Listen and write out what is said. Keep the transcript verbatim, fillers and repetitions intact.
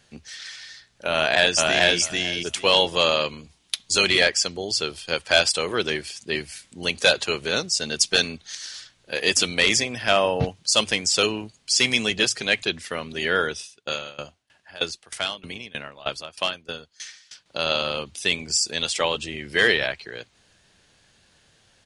uh, as the, uh, as the, the twelve um, zodiac symbols have, have passed over, they've they've linked that to events, and it's been it's amazing how something so seemingly disconnected from the Earth uh, has profound meaning in our lives. I find the uh, things in astrology very accurate.